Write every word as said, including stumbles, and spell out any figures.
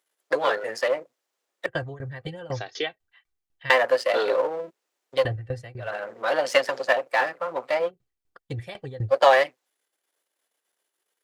Đúng rồi, thì Ừ. sẽ rất là vui trong hai tiếng đó luôn. Xả stress. Hai là tôi sẽ, Ừ. kiểu, gia đình thì tôi sẽ, gọi là, mỗi lần xem xong tôi sẽ cảm có một cái nhìn khác về gia đình của tôi ấy.